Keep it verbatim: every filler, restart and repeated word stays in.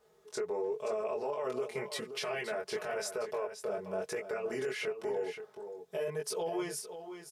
Uh, a lot are looking to China to kind of step up and uh, take that leadership role. And it's always